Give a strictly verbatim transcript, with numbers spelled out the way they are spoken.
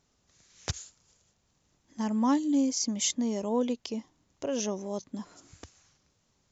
нормальные смешные ролики про животных